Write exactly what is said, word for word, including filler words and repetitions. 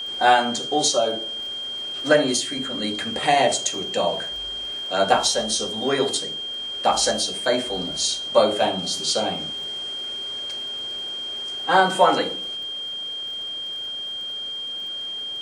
And also, Lenny is frequently compared to a dog. Uh, that sense of loyalty, that sense of faithfulness, both ends the same. And finally,